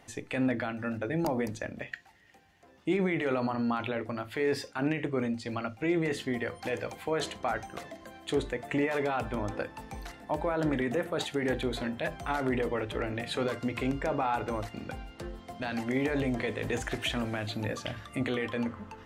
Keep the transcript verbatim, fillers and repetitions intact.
కింద గంట ఉంటుంది, మోగించండి. ఈ వీడియోలో మనం మాట్లాడుకున్న ఫేజెస్ అన్నిటి గురించి మన ప్రీవియస్ వీడియో లేదా ఫస్ట్ పార్ట్లో చూస్తే క్లియర్గా అర్థమవుతుంది. ఒకవేళ మీరు ఇదే ఫస్ట్ వీడియో చూసుంటే ఆ వీడియో కూడా చూడండి, సో దట్ మీకు ఇంకా బాగా అర్థమవుతుంది. దాని వీడియో లింక్ అయితే డిస్క్రిప్షన్లో మెన్షన్ చేశాను. ఇంకా లేట్ ఎందుకు,